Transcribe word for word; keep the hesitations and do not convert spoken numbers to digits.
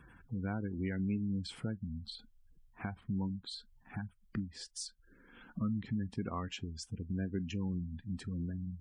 Without it we are meaningless fragments, half monks, half beasts, unconnected arches that have never joined into a man.